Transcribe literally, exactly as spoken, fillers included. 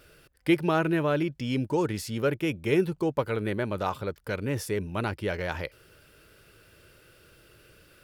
Kick مارنے والی team کو ریسیور کے گیند کو پکڑنے میں مداخلت کرنے سے منع کیا گیا ہے۔